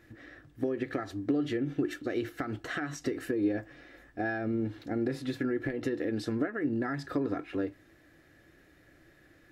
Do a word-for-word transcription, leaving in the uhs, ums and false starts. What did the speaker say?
Voyager class bludgeon, which was a fantastic figure. Um, and this has just been repainted in some very, very nice colours actually.